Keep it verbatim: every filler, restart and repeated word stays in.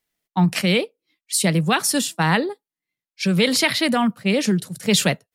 ancrée. Je suis allée voir ce cheval. Je vais le chercher dans le pré. Je le trouve très chouette.